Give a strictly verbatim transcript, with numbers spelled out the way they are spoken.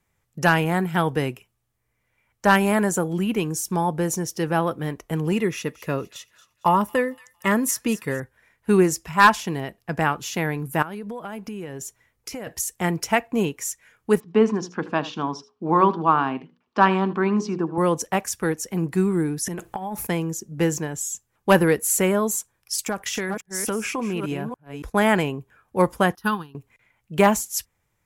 Diane Helbig. Diane is a leading small business development and leadership coach, author, and speaker who is passionate about sharing valuable ideas, tips, and techniques with business professionals worldwide. Diane brings you the world's experts and gurus in all things business, whether it's sales, structure, social media, planning, or plateauing. Guests